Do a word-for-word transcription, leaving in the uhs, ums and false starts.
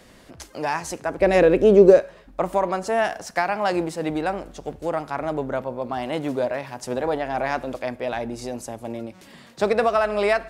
nggak asik. Tapi kan Harry Kane juga performansnya sekarang lagi bisa dibilang cukup kurang karena beberapa pemainnya juga rehat. Sebenarnya banyak yang rehat untuk M P L I D Season tujuh ini. So kita bakalan ngelihat